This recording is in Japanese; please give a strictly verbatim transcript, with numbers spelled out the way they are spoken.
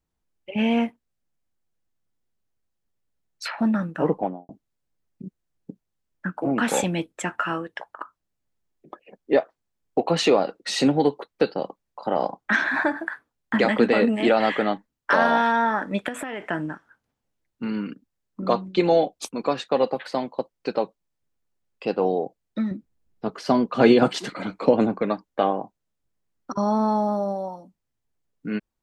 ええ、そうなんだ。あるかな。なんかお菓子めっちゃ買うとか。いや、お菓子は死ぬほど食ってたから、逆でいらなくなった。ああー、満たされたんだ。うん。うん。楽器も昔からたくさん買ってたけど、うん。たくさん買い飽きたから買わなくなった。ああ。うん。